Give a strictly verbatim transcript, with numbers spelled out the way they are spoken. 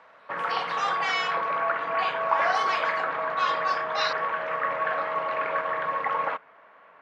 สีทองแดงเด็ดมากเลยนะจ๊ะปังปังปัง